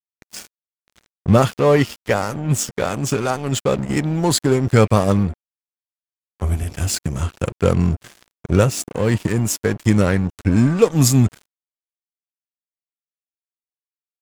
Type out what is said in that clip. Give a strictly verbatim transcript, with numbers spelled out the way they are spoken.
Macht euch ganz, ganz lang und spannt jeden Muskel im Körper an. Und wenn ihr das gemacht habt, dann lasst euch ins Bett hinein plumpsen